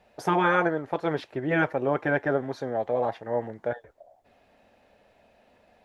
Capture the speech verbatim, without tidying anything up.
بس طبعا يعني من فترة مش كبيرة، فاللي هو كده كده الموسم يعتبر عشان هو منتهي.